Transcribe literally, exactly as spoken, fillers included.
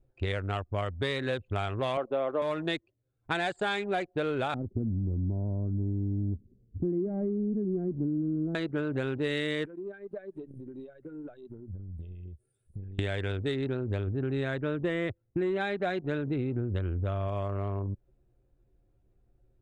Kiernar for bailiffs, landlords are all nick, and I sang like the lark in the morning.